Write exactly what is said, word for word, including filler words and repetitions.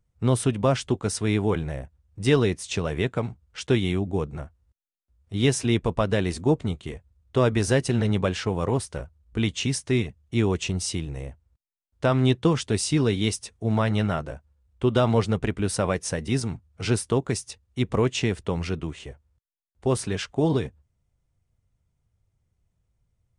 Но судьба штука своевольная, делает с человеком, что ей угодно. Если и попадались гопники, то обязательно небольшого роста, плечистые и очень сильные. Там не то, что сила есть, ума не надо. Туда можно приплюсовать садизм, жестокость и прочее в том же духе. После школы